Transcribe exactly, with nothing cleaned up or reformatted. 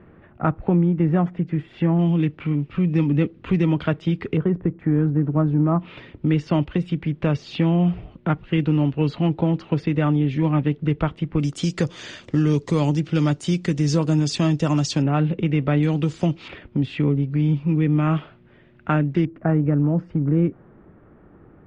a promis des institutions les plus, plus, dé, plus démocratiques et respectueuses des droits humains, mais sans précipitation. Après de nombreuses rencontres ces derniers jours avec des partis politiques, le corps diplomatique, des organisations internationales et des bailleurs de fonds. Monsieur Oligui Nguema a, dé, a également ciblé